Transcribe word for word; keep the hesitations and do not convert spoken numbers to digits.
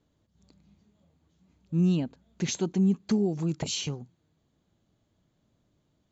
нет ты что то не то вытащил